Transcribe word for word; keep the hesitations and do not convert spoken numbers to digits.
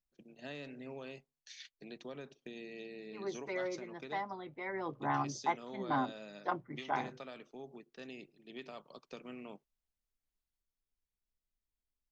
في النهاية إن هو إيه إن اتولد He في was ظروف buried أحسن in the وكده، family burial ground بتحس at إن هو Kinmount, بيفضل Dumfriesshire. يطلع لفوق، والتاني اللي بيتعب أكتر منه